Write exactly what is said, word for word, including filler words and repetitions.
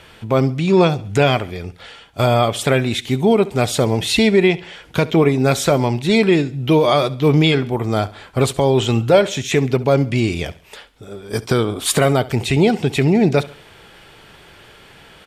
бомбила Дарвин, австралийский город на самом севере, который на самом деле до, до Мельбурна расположен дальше, чем до Бомбея. Это страна-континент, но тем не менее